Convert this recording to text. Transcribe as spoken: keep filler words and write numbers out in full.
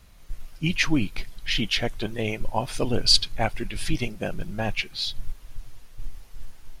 Each week, she checked a name off the list after defeating them in matches.